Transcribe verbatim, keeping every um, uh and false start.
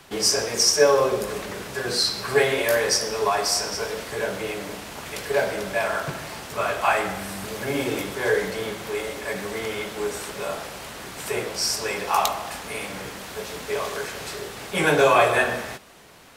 It's, it's still, there's gray areas in the license that it could have been, it could have been better. But I really very deeply agree with the things laid out in the G P L version two. Even though I then